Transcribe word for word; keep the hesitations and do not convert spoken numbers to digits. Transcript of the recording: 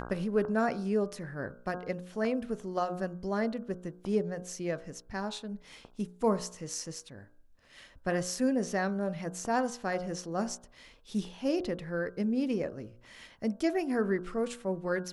But he would not yield to her, but inflamed with love and blinded with the vehemency of his passion, he forced his sister. But as soon as Amnon had satisfied his lust, he hated her immediately, and giving her reproachful words,